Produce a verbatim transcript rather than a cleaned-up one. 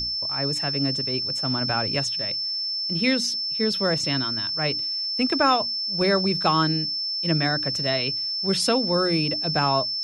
I was having a debate with someone about it yesterday. And here's here's where I stand on that, right? Think about where we've gone in America today. We're so worried about